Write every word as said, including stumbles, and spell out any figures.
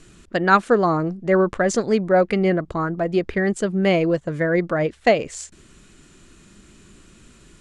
But not for long. They were presently broken in upon by the appearance of May with a very bright face.